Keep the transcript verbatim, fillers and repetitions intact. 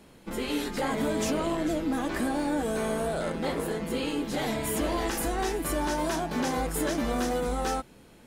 Got Patron in my cup. It's a D J. So turns up maximum.